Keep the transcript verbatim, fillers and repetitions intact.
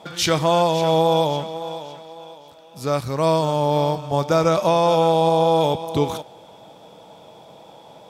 بچه ها زهرا مادر آب دختر